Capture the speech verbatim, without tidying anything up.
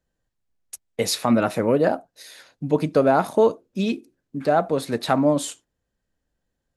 es fan de la cebolla, un poquito de ajo y ya pues le echamos